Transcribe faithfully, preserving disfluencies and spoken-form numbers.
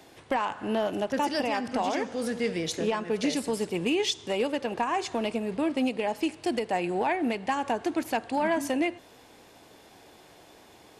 Pra, në, në katër reaktor, janë përgjigjur pozitivisht dhe jo vetëm kaq, por ne kemi bërë dhe një grafik të detajuar me data të përcaktuara se ne